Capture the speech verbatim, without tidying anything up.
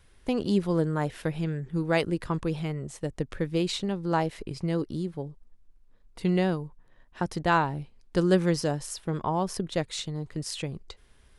Nothing evil in life for him who rightly comprehends that the privation of life is no evil. To know how to die delivers us from all subjection and constraint.